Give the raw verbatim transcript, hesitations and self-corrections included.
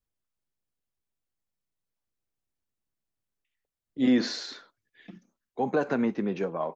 Isso, completamente medieval.